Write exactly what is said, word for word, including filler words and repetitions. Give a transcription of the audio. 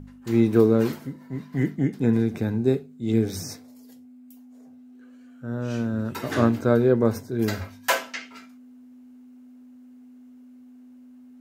videolar yüklenirken de yeriz. Ha, Antalya bastırıyor.